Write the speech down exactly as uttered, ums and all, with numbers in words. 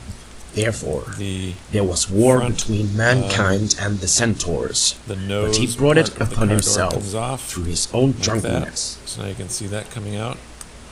Therefore, the there was war front, between mankind uh, and the centaurs, the nose but he brought it upon himself through his own like drunkenness. That. So now you can see that coming out.